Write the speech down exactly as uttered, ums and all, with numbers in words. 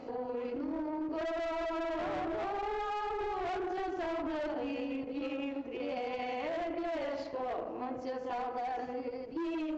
Muchas saudades.